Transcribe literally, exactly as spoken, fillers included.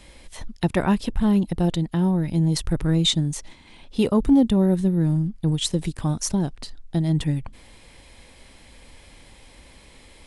After occupying about an hour in these preparations, he opened the door of the room in which the Vicomte slept, and entered.